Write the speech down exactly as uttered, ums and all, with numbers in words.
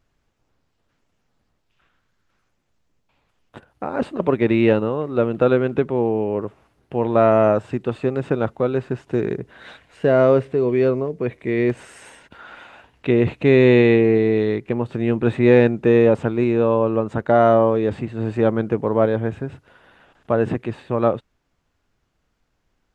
Ah, es una porquería, ¿no? Lamentablemente por, por las situaciones en las cuales este se ha dado este gobierno, pues que es que es que, que hemos tenido un presidente, ha salido, lo han sacado y así sucesivamente por varias veces. Parece que sola,